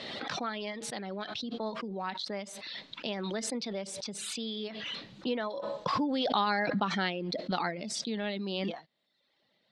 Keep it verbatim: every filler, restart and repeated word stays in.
clients, and I want people who watch this and listen to this to see, you know, who we are behind the artist. You know what I mean? Yeah.